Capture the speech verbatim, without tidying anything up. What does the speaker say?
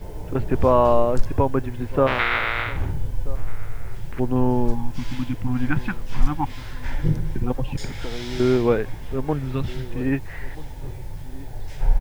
Tu vois, c'était pas, c'était pas en mode ils faisaient ça pour nous, pour nous divertir, vraiment. C'était vraiment super sérieux, ouais, vraiment nous insulter.